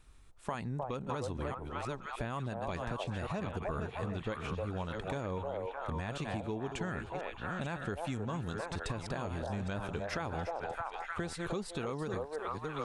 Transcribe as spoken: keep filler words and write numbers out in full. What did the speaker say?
Frightened but resolute, Zeb found that by touching the head of the bird in the direction he wanted to go, the magic eagle would turn. And after a few moments to test out his new method of travel, Chris coasted over the